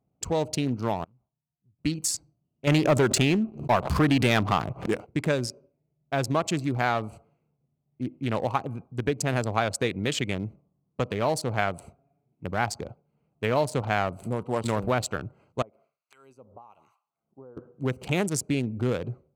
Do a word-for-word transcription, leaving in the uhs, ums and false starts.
twelve-team drawn beats any other team are pretty damn high. Yeah. Because as much as you have, you know, Ohio, the Big Ten has Ohio State and Michigan, but they also have Nebraska. They also have Northwestern. Northwestern. Like, there is a bottom where with Kansas being good,